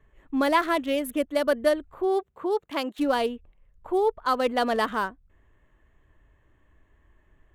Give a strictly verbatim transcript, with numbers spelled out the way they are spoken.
मला हा ड्रेस घेतल्याबद्दल खूप खूप थँक यू, आई. खूप आवडला मला हा.